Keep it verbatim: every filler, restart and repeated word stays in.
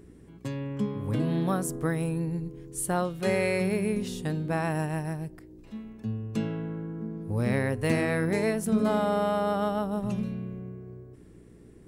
We must bring salvation back where there is love.